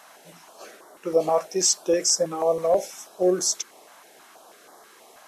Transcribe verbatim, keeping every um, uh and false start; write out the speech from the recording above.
To the northeast takes in all of Old St.